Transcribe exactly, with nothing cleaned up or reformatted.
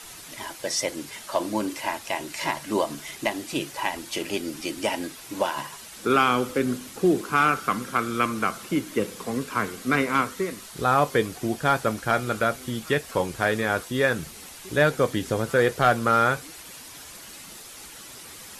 เปอร์เซ็นต์ ของมูลค่าการค้ารวมดังที่ท่านจุลินทร์ยืนยันว่าลาวเป็นคู่ค้าสำคัญลำดับที่เจ็ดของไทยในอาเซียนลาวเป็นคู่ค้าสำคัญลำดับที่เจ็ดของไทยในอาเซียนแล้วก็ปีสองพันสิบเอ็ดผ่านมา